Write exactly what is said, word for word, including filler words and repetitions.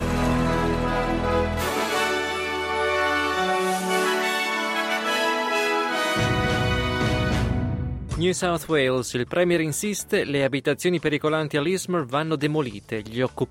New South Wales, il premier insiste, le abitazioni pericolanti a Lismore vanno demolite, gli occupanti